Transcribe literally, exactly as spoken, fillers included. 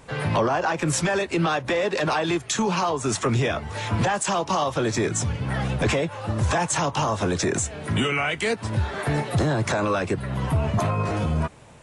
All right, I can smell it in my bed, and I live two houses from here. That's how powerful it is. Okay? That's how powerful it is. You like it? Yeah, I kind of like it.